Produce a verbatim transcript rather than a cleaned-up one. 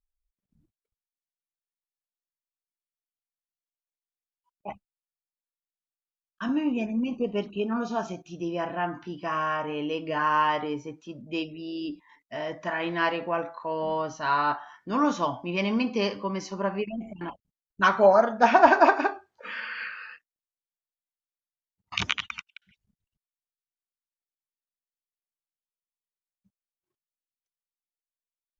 Eh, A me mi viene in mente perché non lo so se ti devi arrampicare, legare, se ti devi eh, trainare qualcosa, non lo so, mi viene in mente come sopravvivenza una, una corda.